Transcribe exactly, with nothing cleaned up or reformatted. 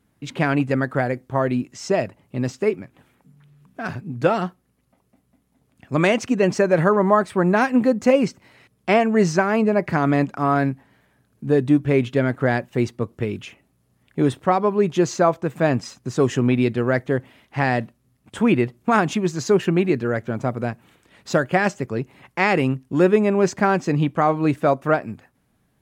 County Democratic Party said in a statement. Ah, duh. Lemansky then said that her remarks were not in good taste and resigned in a comment on the DuPage Democrat Facebook page. It was probably just self-defense, the social media director had tweeted. Wow, and she was the social media director on top of that. Sarcastically, adding, living in Wisconsin, he probably felt threatened.